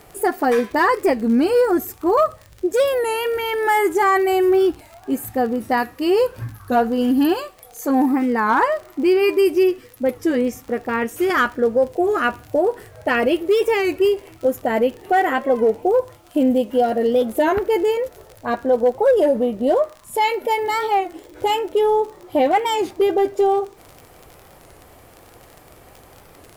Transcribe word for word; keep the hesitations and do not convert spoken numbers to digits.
सफलता जग में उसको जीने में मर जाने में। इस कविता के कवि हैं सोहनलाल द्विवेदी जी। बच्चों, इस प्रकार से आप लोगों को आपको तारीख दी जाएगी। उस तारीख पर आप लोगों को हिंदी के ओरल एग्जाम के दिन आप लोगों को यह वीडियो सेंड करना है। Thank you. Have a nice day बच्चों।